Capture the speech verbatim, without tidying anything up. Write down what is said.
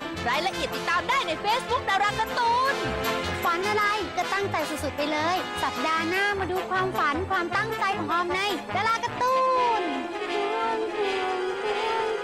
รายละเอียดติดตามได้ใน Facebook ดาราการ์ตูนฝันอะไรก็ตั้งใจสุดๆไปเลยสัปดาห์หน้ามาดูความฝันความตั้งใจของออมในดาราการ์ตูน